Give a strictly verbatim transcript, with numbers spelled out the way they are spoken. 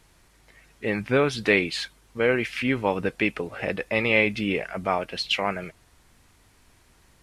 In those days, very few of the people had any idea about astronomy.